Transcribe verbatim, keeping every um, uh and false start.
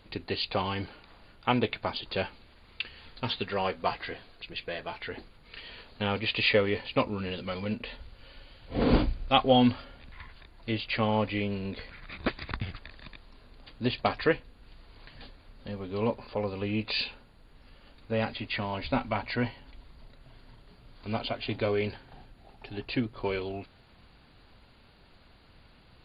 connected this time, and a capacitor. That's the drive battery, it's my spare battery. Now just to show you, it's not running at the moment. That one is charging this battery. There we go, look, follow the leads. They actually charge that battery, and that's actually going to the two coils